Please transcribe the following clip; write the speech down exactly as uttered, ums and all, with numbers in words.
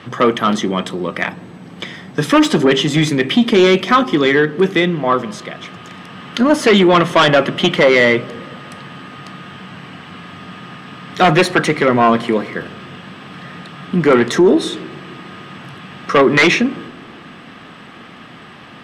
protons you want to look at. The first of which is using the P K A calculator within Marvin Sketch. And let's say you want to find out the P K A of this particular molecule here. You can go to Tools, Protonation,